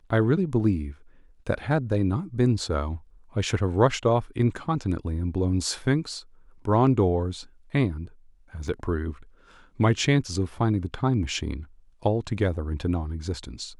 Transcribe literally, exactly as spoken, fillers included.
I really believe that had they not been so, I should have rushed off incontinently and blown Sphinx, Bron d'Ors, and, as it proved, my chances of finding the time machine altogether into non-existence.